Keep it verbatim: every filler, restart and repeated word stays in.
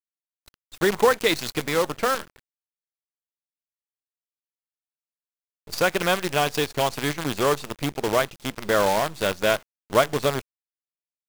Supreme Court cases can be overturned. The Second Amendment of the United States Constitution reserves to the people the right to keep and bear arms, as that right was understood